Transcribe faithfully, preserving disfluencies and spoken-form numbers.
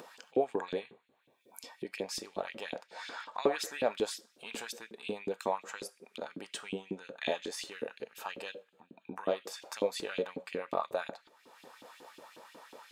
overlay, you can see what I get. Obviously, I'm just interested in the contrast uh, between the edges here. If I get bright tones here, I don't care about that.